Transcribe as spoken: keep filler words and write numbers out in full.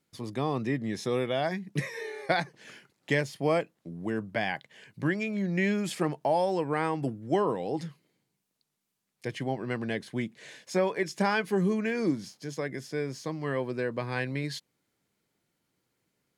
was gone, didn't you? So did I. Guess what? We're back, bringing you news from all around the world that you won't remember next week. So it's time for Who News, just like it says somewhere over there behind me.